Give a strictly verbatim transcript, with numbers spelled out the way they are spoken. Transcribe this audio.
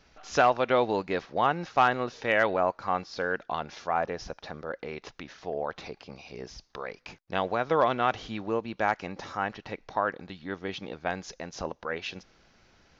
Salvador will give one final farewell concert on Friday, September eighth, before taking his break. Now, whether or not he will be back in time to take part in the Eurovision events and celebrations